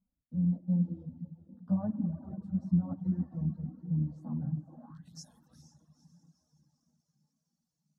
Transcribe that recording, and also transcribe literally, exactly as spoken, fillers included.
in a garden which was not irrigated in the summer.